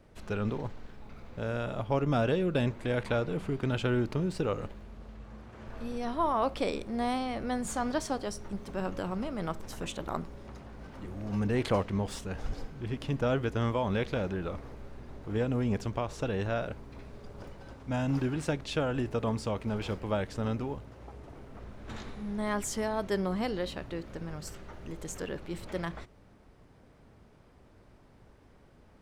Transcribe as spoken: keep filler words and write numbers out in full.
efter ändå. Eh, har du med dig ordentliga kläder för att kunna köra utomhus idag då? Jaha, okej. Okay. Nej, men Sandra sa att jag inte behövde ha med mig något första dagen. Jo, men det är klart du måste. Vi kan inte arbeta med vanliga kläder idag. Och vi har nog inget som passar dig här. Men du vill säkert köra lite av de sakerna vi kör på verkstaden ändå. Nej, alltså jag hade nog hellre kört ute med de lite större uppgifterna.